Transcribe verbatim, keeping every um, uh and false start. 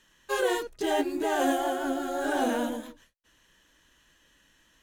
Da-da-da-da.